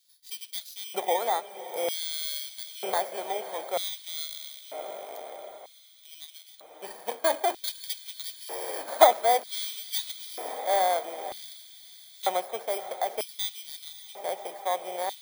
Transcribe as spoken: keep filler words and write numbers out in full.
drôle, hein, et l'image le montre encore. En fait, euh, moi je trouve ça assez, assez extraordinaire.